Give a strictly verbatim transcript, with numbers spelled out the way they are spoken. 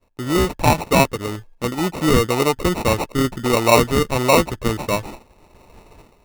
The rules passed rapidly, and each year the little princess grew to be a larger and larger princess.